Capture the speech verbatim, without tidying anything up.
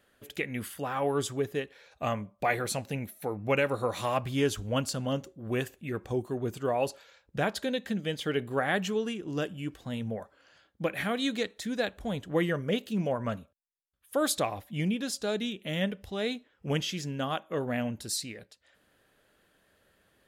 get new flowers with it, um, buy her something for whatever her hobby is once a month with your poker withdrawals. That's going to convince her to gradually let you play more. But how do you get to that point where you're making more money? First off, you need to study and play when she's not around to see it.